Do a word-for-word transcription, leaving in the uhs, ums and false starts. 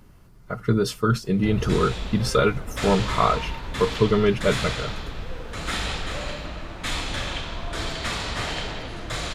After this first Indian tour, he decided to perform Hajj, or pilgrimage at Mecca.